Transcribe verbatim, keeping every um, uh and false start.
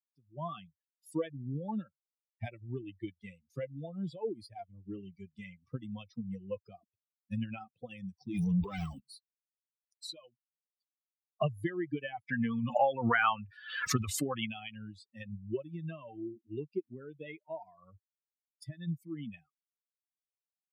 line. Fred Warner had a really good game. Fred Warner's always having a really good game, pretty much when you look up, and they're not playing the Cleveland Browns. So a very good afternoon all around for the 49ers. And what do you know? Look at where they are, ten and three now.